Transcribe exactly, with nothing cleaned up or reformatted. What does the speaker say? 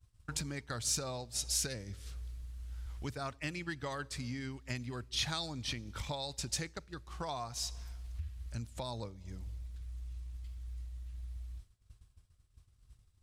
to make ourselves safe without any regard to you and your challenging call to take up your cross and follow you.